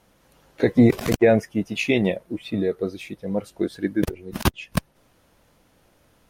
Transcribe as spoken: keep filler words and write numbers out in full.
Как и океанские течения, усилия по защите морской среды должны течь.